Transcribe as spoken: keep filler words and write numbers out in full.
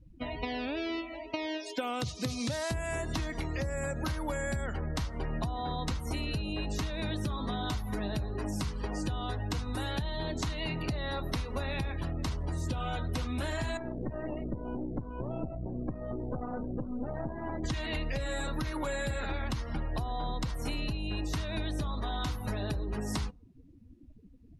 Start the magic everywhere. All the teachers, all my friends. Start the magic everywhere. Start the magic. Start the magic everywhere. All the teachers, all my friends.